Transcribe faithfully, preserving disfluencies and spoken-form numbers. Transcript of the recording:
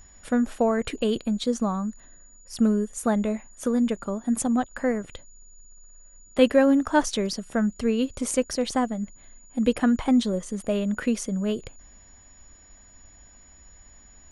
from four to eight inches long, smooth, slender, cylindrical, and somewhat curved. They grow in clusters of from three to six or seven, and become pendulous as they increase in weight.